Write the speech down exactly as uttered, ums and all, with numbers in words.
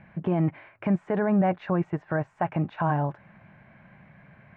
Again, considering their choices for a second child.